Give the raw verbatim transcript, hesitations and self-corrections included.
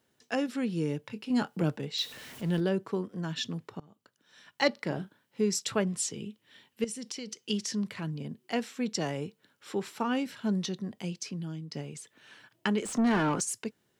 over a year picking up rubbish in a local national park. Edgar, who's twenty, visited Eaton Canyon every day for five hundred eighty-nine days, and it's now